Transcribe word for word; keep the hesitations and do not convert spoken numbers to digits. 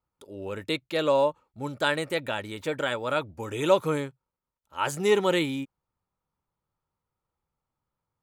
Overtake केलो म्हूण ताणें त्या गाडयेच्या ड्रायव्हराक बडयलो खंय. आजनेर मरे ही.